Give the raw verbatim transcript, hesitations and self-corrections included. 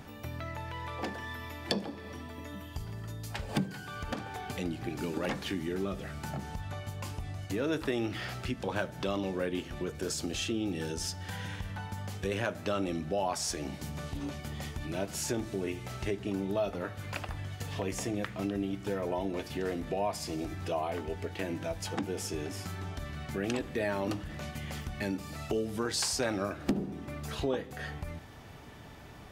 And you can go right through your leather. The other thing people have done already with this machine is they have done embossing. And that's simply taking leather, placing it underneath there along with your embossing die. We'll pretend that's what this is. Bring it down and over center click